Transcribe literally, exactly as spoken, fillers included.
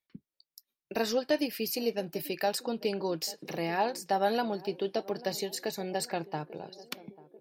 Resulta difícil identificar els continguts reals davant la multitud d'aportacions que són descartables.